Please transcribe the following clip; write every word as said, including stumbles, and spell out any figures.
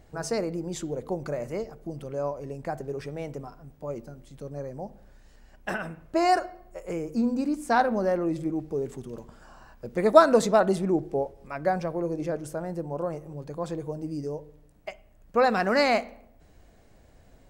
Una serie di misure concrete, appunto le ho elencate velocemente, ma poi ci torneremo, per eh, indirizzare il modello di sviluppo del futuro. Eh, perché quando si parla di sviluppo, ma aggancio a quello che diceva giustamente Morroni, molte cose le condivido, eh, il problema non è